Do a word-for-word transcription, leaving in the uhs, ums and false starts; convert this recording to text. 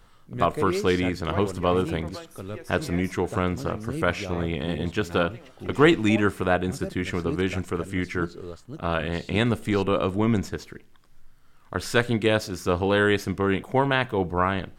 about First Ladies and a host of other things. Had some mutual friends uh, professionally, and, and just a, a great leader for that institution with a vision for the future uh, and, and the field of women's history. Our second guest is the hilarious and brilliant Cormac O'Brien.